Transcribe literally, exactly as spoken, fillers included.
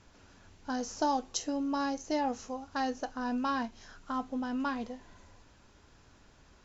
I thought to myself as I made up my mind.